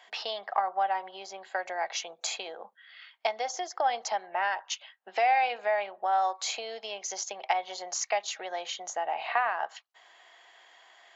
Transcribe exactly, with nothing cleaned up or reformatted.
pink are what I'm using for direction two. And this is going to match very, very well to the existing edges and sketch relations that I have.